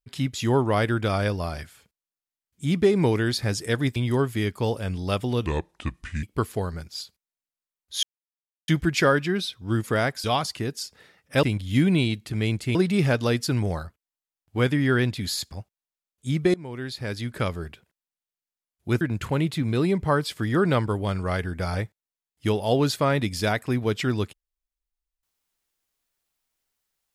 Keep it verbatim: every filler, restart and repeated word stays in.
keeps your ride or die alive. eBay Motors has everything your vehicle and level it up to peak performance. Superchargers, roof racks, exhaust kits, everything you need to maintain L E D headlights and more. Whether you're into spell, eBay Motors has you covered. With one hundred twenty-two million parts for your number one ride or die, you'll always find exactly what you're looking for.